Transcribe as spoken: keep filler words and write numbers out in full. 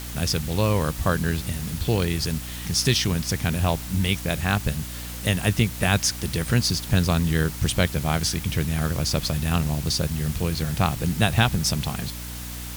I said below are partners and employees and constituents to kind of help make that happen. And I think that's the difference. It depends on your perspective. Obviously, you can turn the hourglass upside down and all of a sudden your employees are on top. And that happens sometimes.